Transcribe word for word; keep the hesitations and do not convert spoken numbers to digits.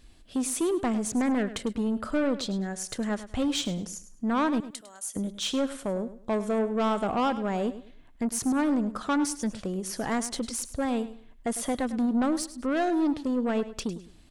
He seemed by his manner to be encouraging us to have patience, nodding to us in a cheerful, although rather odd way, and smiling constantly so as to display a set of the most brilliantly white teeth.